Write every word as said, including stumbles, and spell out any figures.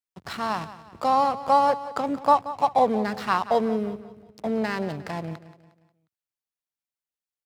ค่ะก็ก็ก็ก็ก็อมนะคะอมอมนานเหมือนกัน